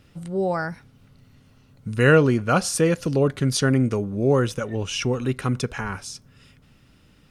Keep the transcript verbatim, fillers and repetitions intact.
of war. Verily, thus saith the Lord concerning the wars that will shortly come to pass.